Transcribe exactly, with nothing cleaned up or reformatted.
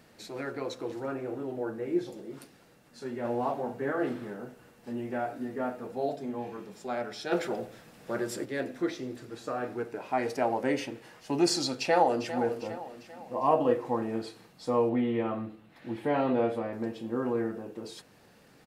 So there it goes, goes running a little more nasally. So you got a lot more bearing here, and you got, you got the vaulting over the flatter central, but it's again pushing to the side with the highest elevation. So this is a challenge, challenge with the, challenge, challenge. the oblate corneas. So we, um, we found, as I mentioned earlier, that this